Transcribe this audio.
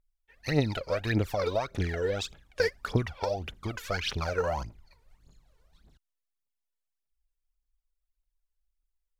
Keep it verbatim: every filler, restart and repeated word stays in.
and identify likely areas that could hold good fish later on.